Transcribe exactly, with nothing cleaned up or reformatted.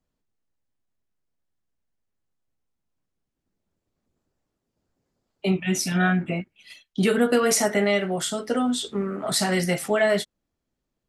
Impresionante. Yo creo que vais a tener vosotros, mm, o sea, desde fuera de